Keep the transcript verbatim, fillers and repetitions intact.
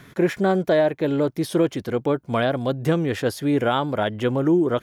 कृष्णान तयार केल्लो तिसरो चित्रपट म्हळ्यार मध्यम यशस्वी राम राज्यमलू र.